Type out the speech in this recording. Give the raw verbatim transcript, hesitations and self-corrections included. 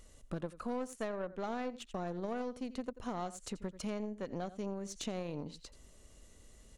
But of course they were obliged by loyalty to the past to pretend that nothing was changed.